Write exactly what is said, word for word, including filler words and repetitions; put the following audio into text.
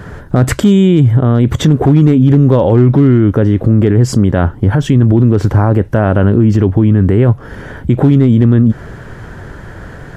아, 특히 어, 이 부친은 고인의 이름과 얼굴까지 공개를 했습니다. 예, 할 수 있는 모든 것을 다 하겠다라는 의지로 보이는데요. 이 고인의 이름은